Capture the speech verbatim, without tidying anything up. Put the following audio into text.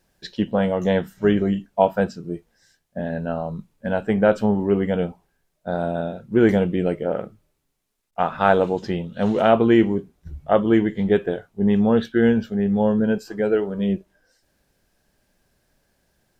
just keep playing our game freely offensively, and um, and I think that's when we're really gonna uh, really gonna be like a a high level team, and I believe we I believe we can get there. We need more experience. We need more minutes together. We need